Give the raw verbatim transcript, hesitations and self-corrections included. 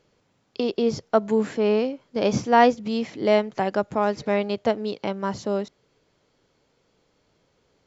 it is a buffet there is sliced beef lamb tiger prawns marinated meat and mussels